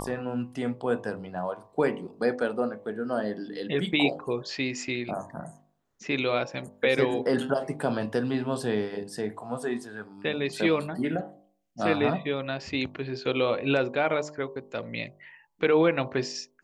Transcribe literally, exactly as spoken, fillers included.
en un tiempo determinado el cuello. Ve, perdón, el cuello no, el, el, el pico. El pico, sí, sí. Ajá. Sí lo hacen, pero... Él, él prácticamente él mismo se, se ¿cómo se dice? Se, se lesiona. Se, se lesiona, sí, pues eso lo... Las garras creo que también. Pero bueno, pues